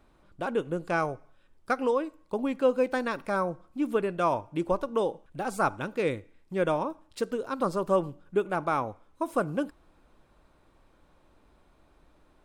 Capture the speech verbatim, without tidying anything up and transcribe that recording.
đã được nâng cao. Các lỗi có nguy cơ gây tai nạn cao như vượt đèn đỏ, đi quá tốc độ đã giảm đáng kể. Nhờ đó, trật tự an toàn giao thông được đảm bảo, góp phần nâng